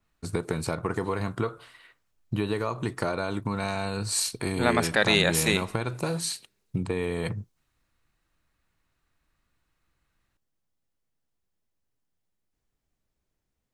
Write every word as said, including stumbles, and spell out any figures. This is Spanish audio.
de pensar, porque por ejemplo, yo he llegado a aplicar algunas La eh, mascarilla, también sí. ofertas de,